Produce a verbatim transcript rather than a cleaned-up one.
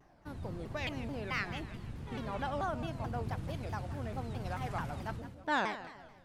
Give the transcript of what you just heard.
Cũng những quen người làng ấy thì nó đỡ hơn đi, còn đâu chẳng biết người ta có phun hay không thì người ta hay bảo là người ta phun.